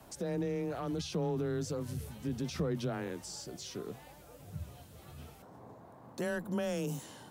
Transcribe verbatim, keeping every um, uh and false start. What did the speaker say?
standing on the shoulders of the Detroit Giants. It's true. Derek May,